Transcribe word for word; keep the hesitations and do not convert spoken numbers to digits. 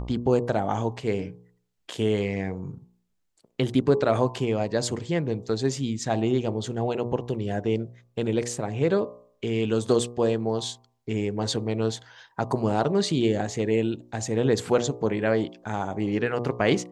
tipo de trabajo que, que, el tipo de trabajo que vaya surgiendo. Entonces, si sale, digamos, una buena oportunidad en, en el extranjero, eh, los dos podemos eh, más o menos acomodarnos y hacer el, hacer el esfuerzo por ir a, vi- a vivir en otro país